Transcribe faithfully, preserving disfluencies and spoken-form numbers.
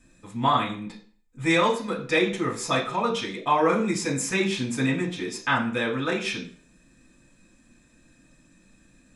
of mind. The ultimate data of psychology are only sensations and images and their relation.